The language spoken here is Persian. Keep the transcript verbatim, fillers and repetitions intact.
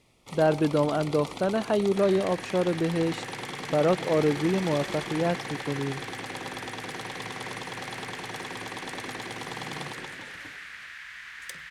در به دام انداختن هیولای آبشار بهشت برات آرزوی موفقیت میکنیم.